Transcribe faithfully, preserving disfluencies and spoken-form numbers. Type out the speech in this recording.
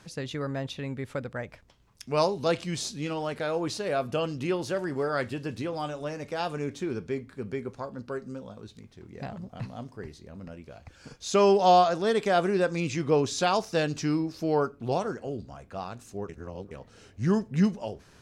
as you were mentioning before the break? Well, like you, you know, like I always say, I've done deals everywhere. I did the deal on Atlantic Avenue too, the big, the big apartment right in the middle. That was me too. Yeah, oh. I'm, I'm crazy. I'm a nutty guy. So uh, Atlantic Avenue, that means you go south then to Fort Lauderdale. Oh my God, Fort Lauderdale. You, you, oh.